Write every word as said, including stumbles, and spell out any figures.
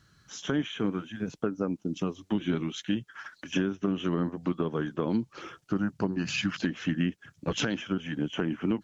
Z częścią rodziny spędzam ten czas w Budzie Ruskiej, gdzie zdążyłem wybudować dom, który pomieścił w tej chwili no, część rodziny, część wnuków.